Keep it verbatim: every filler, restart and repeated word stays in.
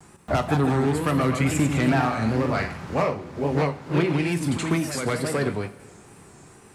After the rules from O G C came out, and they were like, whoa, whoa, whoa, we, we need some tweaks legislatively.